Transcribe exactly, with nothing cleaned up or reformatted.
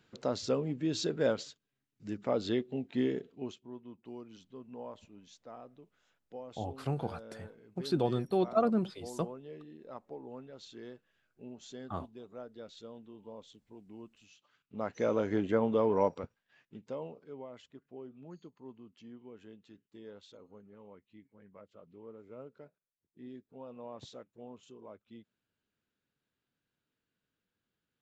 exportação e vice-versa, de fazer com que os produtores do nosso estado 어, possam 그런 것 같아. eh, 혹시 너는 vender 또 para 다른 a 음식 있어? Polônia e a Polônia ser um centro 아, de radiação dos nossos produtos naquela região da Europa. Então, eu acho que foi muito produtivo a gente ter essa reunião aqui com a embaixadora Janca e com a nossa cônsul aqui